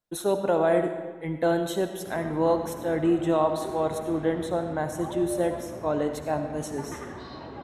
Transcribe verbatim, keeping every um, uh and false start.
also provide internships and work study jobs for students on Massachusetts college campuses.